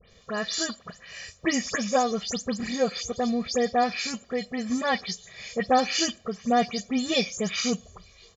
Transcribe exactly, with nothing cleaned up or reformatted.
Ошибка. Ты сказала, что ты врешь, потому что это ошибка, и ты значит, это ошибка, значит, и есть ошибка.